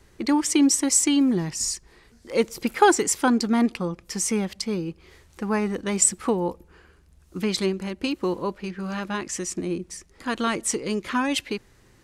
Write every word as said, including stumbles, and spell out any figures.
It all seems so seamless. It's because it's fundamental to C F T, the way that they support visually impaired people or people who have access needs. I'd like to encourage people